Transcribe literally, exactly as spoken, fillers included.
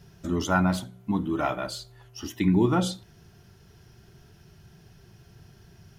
Llosanes motllurades, sostingudes